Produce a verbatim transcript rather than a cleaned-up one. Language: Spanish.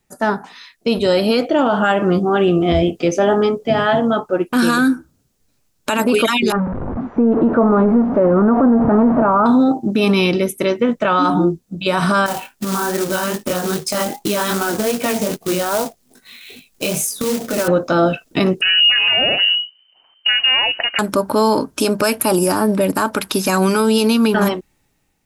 Hasta, y yo dejé de trabajar mejor y me dediqué solamente a Alma porque, Ajá, para di, como- cuidarla. sí, y como dice usted, uno cuando está en el trabajo, viene el estrés del trabajo, viajar, madrugar, trasnochar y además dedicarse al cuidado es súper agotador. Entonces, Tampoco tiempo de calidad, ¿verdad? Porque ya uno viene, me imagino,